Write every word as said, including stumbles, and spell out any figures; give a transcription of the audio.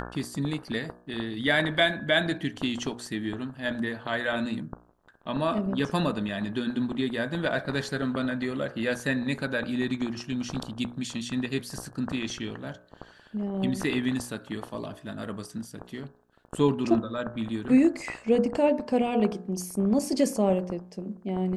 Kesinlikle. Ee, yani ben ben de Türkiye'yi çok seviyorum. Hem de hayranıyım. Ama Evet. yapamadım yani. Döndüm buraya geldim ve arkadaşlarım bana diyorlar ki ya sen ne kadar ileri görüşlüymüşsün ki gitmişsin. Şimdi hepsi sıkıntı yaşıyorlar. Ya. Kimisi evini satıyor falan filan, arabasını satıyor. Zor Çok durumdalar biliyorum. büyük, radikal bir kararla gitmişsin. Nasıl cesaret ettin? Yani